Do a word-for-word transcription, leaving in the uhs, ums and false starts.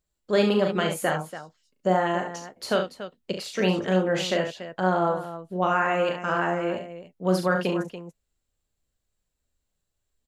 blaming of myself that took extreme ownership of why I was working